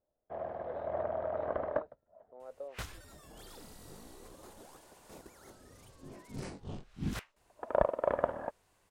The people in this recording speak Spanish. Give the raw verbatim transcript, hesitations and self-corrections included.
¿Cómo va todo?